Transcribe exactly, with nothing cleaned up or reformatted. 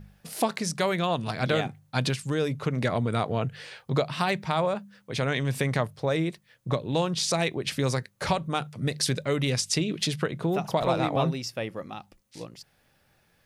fuck is going on? Like, I don't, yeah. I just really couldn't get on with that one. We've got High Power, which I don't even think I've played. We've got Launch Site, which feels like a C O D map mixed with O D S T, which is pretty cool. That's Quite like that one. That's probably my least favorite map, Launch.